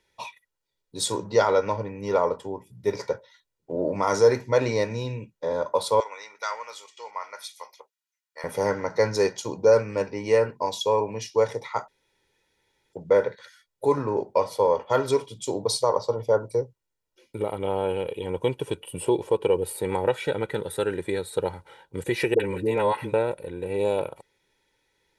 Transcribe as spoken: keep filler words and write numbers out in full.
دي سو- دي على نهر النيل على طول في الدلتا، ومع ذلك مليانين آه، آثار، مليانين بتاع، وأنا زرتهم عن نفسي فترة. يعني فاهم، مكان زي السوق ده مليان آثار ومش واخد حق. خد بالك، كله آثار. هل زرت السوق بس على الآثار اللي فيها قبل كده؟ لا انا يعني كنت في السوق فتره، بس ما اعرفش اماكن الاثار اللي فيها الصراحه. ما فيش غير مدينه واحده اللي هي